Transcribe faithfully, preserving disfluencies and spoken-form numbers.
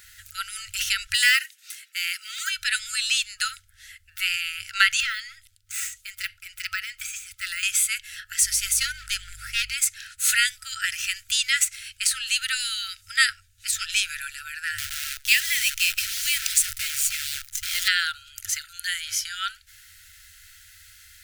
con un ejemplar eh, muy pero muy lindo de Marianne, entre, entre paréntesis está la S, Asociación de Mujeres Franco-Argentinas. Es un libro, una, es un libro, la verdad, que habla de que es muy de nuestra atención. Sí, es la segunda edición.